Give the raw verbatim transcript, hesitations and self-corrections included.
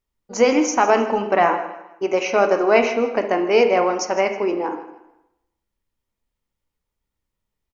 Tots ells saben comprar, i d'això dedueixo que també deuen saber cuinar.